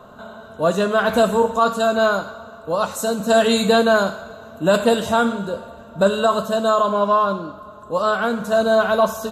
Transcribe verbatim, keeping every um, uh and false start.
وجمعت فرقتنا وأحسنت عيدنا، لك الحمد. بلغتنا رمضان وأعنتنا على الصيام